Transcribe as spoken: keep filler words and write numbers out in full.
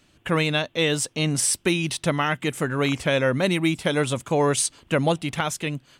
Karina, is in speed to market for the retailer. Many retailers, of course, they're multitasking.